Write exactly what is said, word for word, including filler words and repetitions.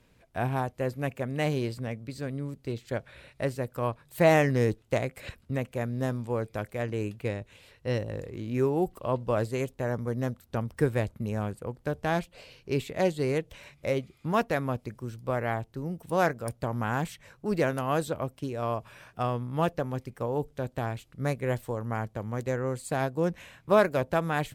Hát ez nekem nehéznek bizonyult, és a, ezek a felnőttek nekem nem voltak elég e, e, jók, abban az értelemben, hogy nem tudtam követni az oktatást, és ezért egy matematikus barátunk, Varga Tamás, ugyanaz, aki a, a matematika oktatást megreformálta Magyarországon, Varga Tamás